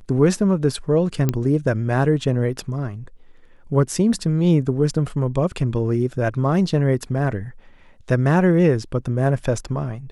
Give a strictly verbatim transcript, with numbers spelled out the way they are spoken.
The wisdom of this world can believe that matter generates mind. What seems to me the wisdom from above can believe that mind generates matter, that matter is but the manifest mind.